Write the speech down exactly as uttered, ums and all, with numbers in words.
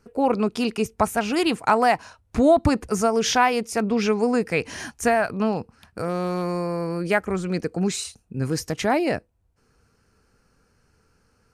рекордну кількість пасажирів, але попит залишається дуже великий. Це, ну, е- як розуміти, комусь не вистачає?